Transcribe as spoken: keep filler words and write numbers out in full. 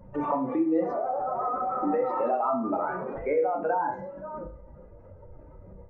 tus confines desde la Alhambra. Queda atrás